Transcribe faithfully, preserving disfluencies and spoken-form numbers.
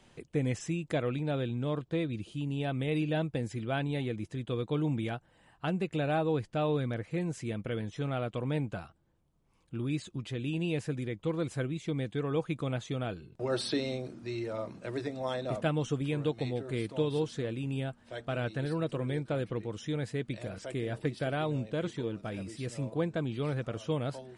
Tennessee, Carolina del Norte, Virginia, Maryland, Pensilvania y el Distrito de Columbia han declarado estado de emergencia en prevención a la tormenta. Luis Uccellini es el director del Servicio Meteorológico Nacional. Estamos viendo como que todo se alinea para tener una tormenta de proporciones épicas que afectará a un tercio del país y a cincuenta millones de personas